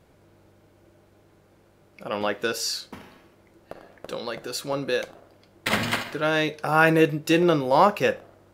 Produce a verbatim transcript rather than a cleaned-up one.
I don't like this. Don't like this one bit. Did I? I didn't unlock it.